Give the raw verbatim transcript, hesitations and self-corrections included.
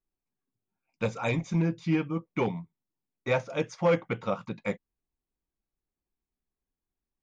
Das einzelne Tier wirkt dumm, erst als Volk betrachtet erkennt